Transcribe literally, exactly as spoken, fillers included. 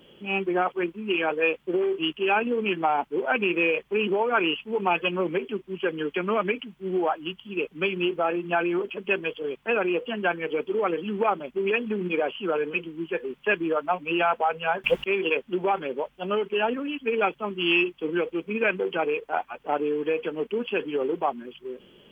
နိုင်ငံတကာဖွဲ့စည်းတွေကလည်းသူတို့ဒီတရားရုံးတွေမှာလိုအပ်နေတဲ့ပြည်ဘောကတွေဥပမာကျွန်တော်တို့မိတ္တူကူးချက်မျိုးကျွန်တော်ကမိတ္တူကူးဖို့ကအရေးကြီးတယ်မိတ်နေပါရညာတွေကိုအချက်တက်မယ်ဆိုရင်အဲ့ဒါတွေကကြံ့ကြံ့နေဆိုတော့သူတို့ကလည်းလူရမယ်သူလည်းလူနေတာရှိပါတယ်မိတ္တူကူးချက်တွေဆက်ပြီးတော့နောက်နေရာပါညာခက်ခဲလေလူရမယ်ပေါ့ကျွန်တော်တို့တရားရုံးကြီးလေးလာစောင့်ကြည့်ဆိုပြီးတော့သူသီးသန့်လုပ်ကြတဲ့အားတွေကိုလည်းကျွန်တော်တိုးချက်ပြီးတော့လုပ်ပါမယ်ဆို